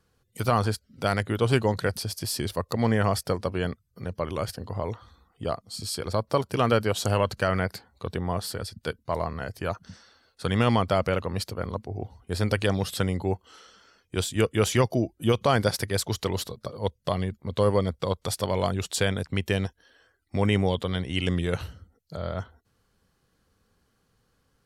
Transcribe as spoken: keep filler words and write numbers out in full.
Ja tämä, on siis, tämä näkyy tosi konkreettisesti siis vaikka monien haasteltavien nepalilaisten kohdalla. Ja siis siellä saattaa olla tilanteet, joissa he ovat käyneet kotimaassa ja sitten palanneet. Ja se on nimenomaan tämä pelko, mistä Venla puhuu. Ja sen takia musta se, niin kuin, jos, jos joku jotain tästä keskustelusta ottaa, niin mä toivon, että ottaisi tavallaan just sen, että miten monimuotoinen ilmiö ää,